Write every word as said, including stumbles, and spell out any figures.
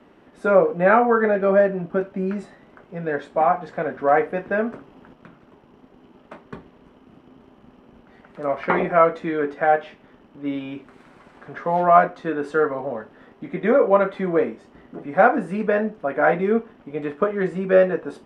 So now we're going to go ahead and put these in their spot, just kind of dry fit them. And I'll show you how to attach the control rod to the servo horn. You could do it one of two ways. If you have a Z-bend like I do, you can just put your Z-bend at the